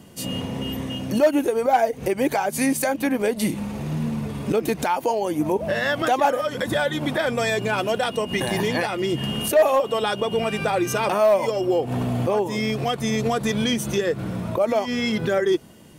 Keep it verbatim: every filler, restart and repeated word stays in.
lójú tèmi báyìí èmi kà sí sẹ́ńtúrì méjì ló ti tà fún àwọn òyìnbó. ẹ má ṣe ṣe rí bí tẹ́ ń lọ yẹn gan another topic nígbà míì. so ọ̀tọ̀ la gbọ́ pé wọ́n ti ta reserve sí Ọ̀wọ̀ wọ́n ti wọ́n ti wọ́n ti list yẹ sí Ìdànrè.